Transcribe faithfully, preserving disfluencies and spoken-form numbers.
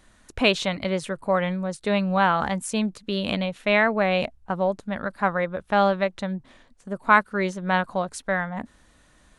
The patient, it is recorded, was doing well and seemed to be in a fair way of ultimate recovery, but fell a victim to the quackeries of medical experiment.